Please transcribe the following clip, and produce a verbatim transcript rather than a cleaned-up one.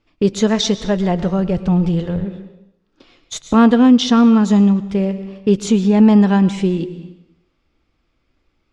et tu rachèteras de la drogue à ton dealer. Tu te prendras une chambre dans un hôtel et tu y amèneras une fille.